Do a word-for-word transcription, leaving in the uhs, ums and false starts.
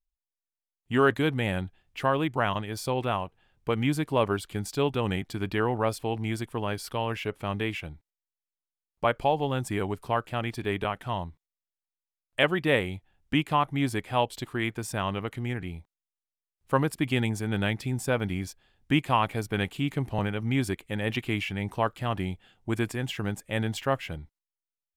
You're a Good Man, Charlie Brown is sold out, but music lovers can still donate to the Darryl Rusfold Music for Life Scholarship Foundation. By Paul Valencia with Clark County Today dot com. Every day, Beacock Music helps to create the sound of a community. From its beginnings in the nineteen seventies, Beacock has been a key component of music and education in Clark County with its instruments and instruction.